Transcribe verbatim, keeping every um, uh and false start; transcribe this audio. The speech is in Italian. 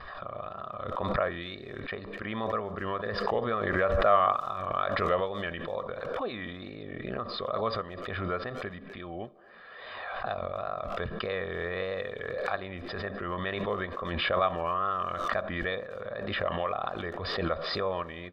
uh, comprai, cioè il primo proprio primo telescopio in realtà uh, giocavo con mio nipote. Poi non so, la cosa mi è piaciuta sempre di più, uh, perché all'inizio sempre con mia nipote incominciavamo a capire eh, diciamo la, le costellazioni.